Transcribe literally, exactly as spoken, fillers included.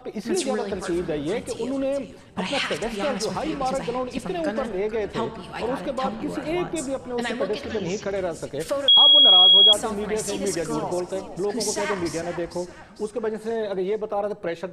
इसलिए ज्यादा तरजीह दी है कि उन्होंने अपना पेडेस्टल जो हाई मार्क ग्राउंड इतने ऊपर ले गए थे और उसके बाद किसी एक के भी अपने उसके पेडेस्टल पे नहीं खड़े रह सके। अब वो नाराज हो जाते हैं मीडिया से, मीडिया झूठ बोलते हैं, लोगों को कहते हैं मीडिया ने देखो। उसके वजह से अगर ये बता रहा था प्रेशर